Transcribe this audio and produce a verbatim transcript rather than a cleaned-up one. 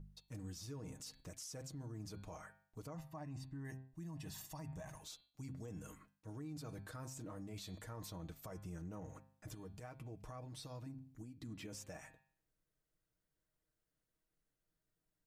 and resilience that sets Marines apart. With our fighting spirit, we don't just fight battles, we win them. Marines are the constant our nation counts on to fight the unknown, and through adaptable problem solving, we do just that.